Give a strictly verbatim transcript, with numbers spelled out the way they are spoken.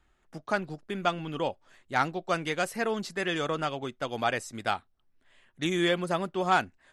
북한 국빈 방문으로 양국 관계가 새로운 시대를 열어나가고 있다고 말했습니다. 리 외무상은 또한